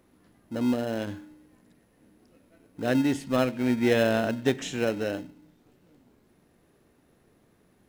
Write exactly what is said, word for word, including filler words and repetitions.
ನಮ್ಮ ಗಾಂಧಿ ಸ್ಮಾರಕ ನಿಧಿಯ ಅಧ್ಯಕ್ಷರಾದ